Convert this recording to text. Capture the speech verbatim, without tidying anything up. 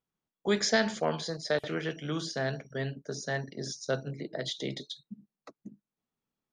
Quicksand forms in saturated loose sand when the sand is suddenly agitated.